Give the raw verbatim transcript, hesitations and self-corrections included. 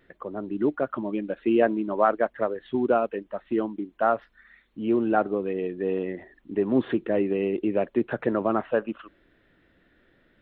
con Andy Lucas, como bien decías, Nino Vargas, Travesura, Tentación, Vintage y un largo de, de, de música y de, y de artistas que nos van a hacer disfrutar